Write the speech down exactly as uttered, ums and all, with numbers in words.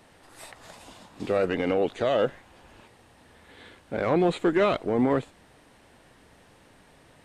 driving an old car. I almost forgot one more thing.